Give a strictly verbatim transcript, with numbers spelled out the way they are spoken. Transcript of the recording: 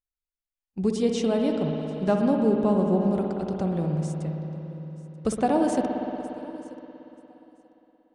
Будь я человеком, давно бы упала в обморок от утомленности. Постаралась от...